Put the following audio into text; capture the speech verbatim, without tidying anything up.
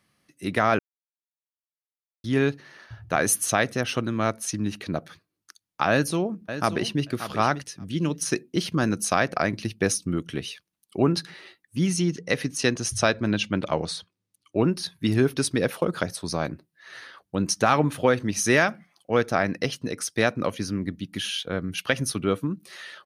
egal, da ist Zeit ja schon immer ziemlich knapp. Also, also habe ich mich gefragt, ich mich, wie nutze ich meine Zeit eigentlich bestmöglich? Und wie sieht effizientes Zeitmanagement aus? Und wie hilft es mir, erfolgreich zu sein? Und darum freue ich mich sehr, heute einen echten Experten auf diesem Gebiet ges- äh, sprechen zu dürfen.